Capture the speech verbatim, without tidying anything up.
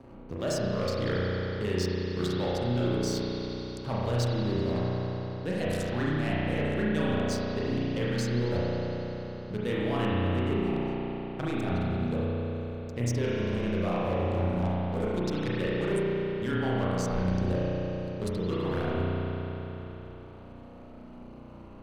The lesson for us here is, first of all, to notice how blessed we really are. They had free mac, they had free donuts they could eat every single day. But they wanted what they didn't have. How many times can you go? Instead of complaining about what we're going on, what if we took a day? What if your homework assignment today was to look around